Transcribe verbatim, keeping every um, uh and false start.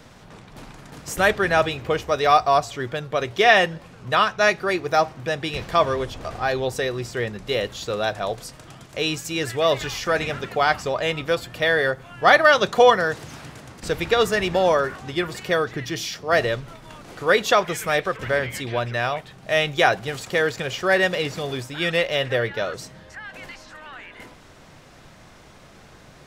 Sniper now being pushed by the Ostrupen, but again, not that great without them being at cover, which I will say at least they're in the ditch, so that helps. A C as well, just shredding him the Quaxel, and Universal Carrier right around the corner. So if he goes any more, the Universal Carrier could just shred him. Great shot with the Sniper up to Baron C one now. And yeah, the Universal Carrier is going to shred him, and he's going to lose the unit, and there he goes.